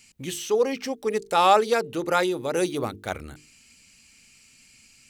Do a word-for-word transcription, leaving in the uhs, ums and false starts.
یہِ سورُے چھُ کُنہِ تال یا دُبرٕہارِ ورٲے یِوان کرنہٕ۔